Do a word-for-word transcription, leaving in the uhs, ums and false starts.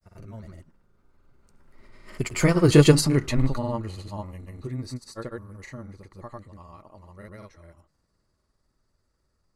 at the moment. The trail is just, just under ten kilometers long, including the start and return to the parking lot along the rail trail.